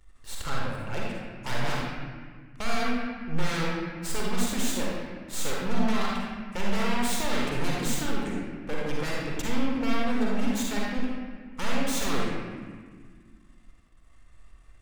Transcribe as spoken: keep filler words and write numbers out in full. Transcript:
It's time of night? I I no, said Mister Slip. Certainly not, and I am sorry to have disturbed you, but we got the tune louder than we expected. I am sorry.